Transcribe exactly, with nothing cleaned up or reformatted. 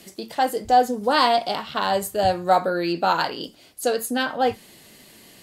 Because it does wet, it has the rubbery body. So it's not like